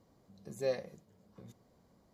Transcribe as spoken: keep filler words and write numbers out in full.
زائد